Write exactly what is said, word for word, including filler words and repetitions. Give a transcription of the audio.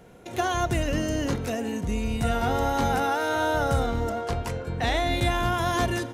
काबिल कर दिया।